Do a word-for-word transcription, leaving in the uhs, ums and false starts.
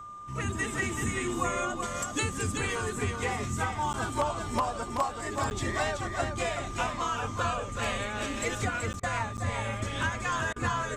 This is C World. This is real as it gets. I'm on a boat, mother, mother, don't you ever forget. I'm on a boat, man. It's got its fast, man. I got a knowledge